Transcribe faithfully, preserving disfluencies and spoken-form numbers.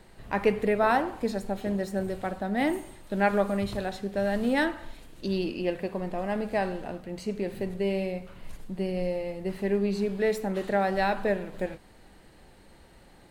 Aquest treball que s'està fent des del departament, donar-lo a conèixer a la ciutadania i, i el que comentava una mica al, al principi, el fet de, de, de fer-ho visible és també treballar per, per